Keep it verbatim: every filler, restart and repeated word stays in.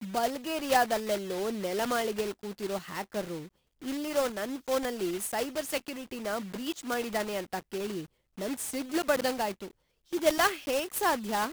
ಬಲ್ಗೇರಿಯಾದಲ್ಲೆಲ್ಲೋ ನೆಲಮಾಳಿಗೆಲ್ ಕೂತಿರೋ ಹ್ಯಾಕರ್ರು ಇಲ್ಲಿರೋ ನನ್ ಫೋನಲ್ಲಿ ಸೈಬರ್ ಸೆಕ್ಯುರಿಟಿನ ಬ್ರೀಚ್ ಮಾಡಿದಾನೆ ಅಂತ ಕೇಳಿ ನಂಗ್ ಸಿಡ್ಲು ಬಡ್ದಂಗಾಯ್ತು. ಇದೆಲ್ಲ ಹೇಗ್ ಸಾಧ್ಯ?